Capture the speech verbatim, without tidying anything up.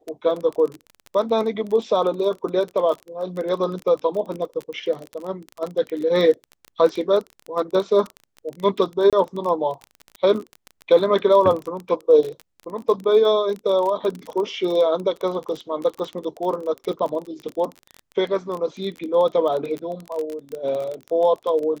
والكلام ده كله. فانت هنيجي نبص على اللي هي الكليات تبع علم الرياضه اللي انت طموح انك تخشها. تمام، عندك اللي هي حاسبات وهندسه وفنون تطبيقيه وفنون عماره. حلو، اكلمك الاول عن الفنون التطبيقيه. الفنون التطبيقيه انت واحد تخش، عندك كذا قسم. عندك قسم ديكور انك تطلع مهندس ديكور في غزل ونسيج اللي هو تبع الهدوم او الفوط او